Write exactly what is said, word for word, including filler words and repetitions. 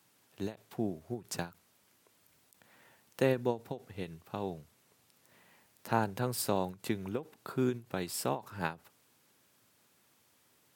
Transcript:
และผู้ฮู้จักแต่บ่พบเห็นพระองค์ท่านทั้งสองจึงลบคืนไปซอกหา